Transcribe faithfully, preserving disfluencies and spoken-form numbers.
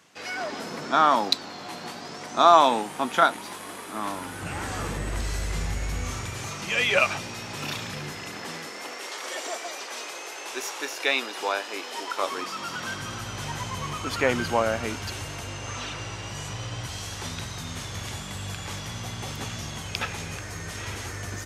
Oh. Oh, I'm trapped. Oh. Yeah, yeah. This this game is why I hate all kart races. This game is why I hate.